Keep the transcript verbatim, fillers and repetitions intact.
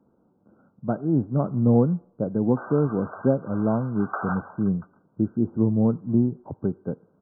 But it is not known that the worker was dragged along with the machine, which is remotely operated.